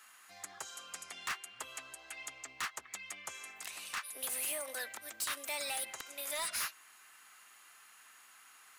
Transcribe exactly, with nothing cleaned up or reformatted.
இந்த வீடியோ உங்களுக்கு பிடிச்சிருந்தா லைக் பண்ணுங்க.